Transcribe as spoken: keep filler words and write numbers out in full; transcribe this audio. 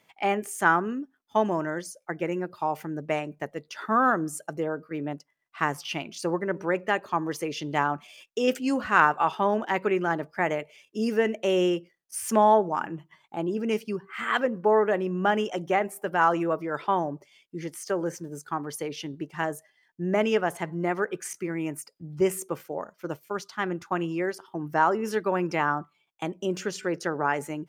And some homeowners are getting a call from the bank that the terms of their agreement has changed. So we're going to break that conversation down. If you have a home equity line of credit, even a small one, and even if you haven't borrowed any money against the value of your home, you should still listen to this conversation, because many of us have never experienced this before. For the first time in twenty years, home values are going down and interest rates are rising.